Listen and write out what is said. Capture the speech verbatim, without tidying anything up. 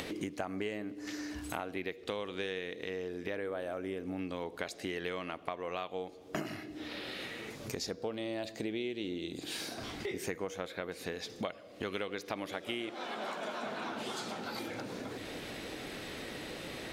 y también al director del diario de Valladolid, El Mundo Castilla y León, a Pablo Lago, que se pone a escribir y dice cosas que a veces, bueno, yo creo que estamos aquí